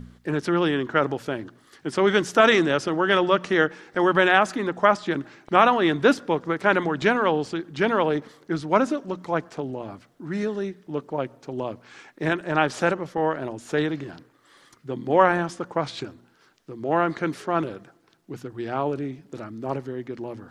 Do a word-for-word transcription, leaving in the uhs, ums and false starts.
And it's really an incredible thing. And so we've been studying this, and we're going to look here, and we've been asking the question, not only in this book, but kind of more general, generally, is what does it look like to love? Really look like to love? And, and I've said it before, and I'll say it again. The more I ask the question, the more I'm confronted with the reality that I'm not a very good lover.